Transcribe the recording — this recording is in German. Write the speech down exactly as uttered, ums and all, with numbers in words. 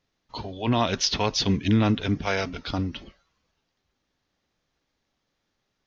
Corona als Tor zum Inland Empire bekannt.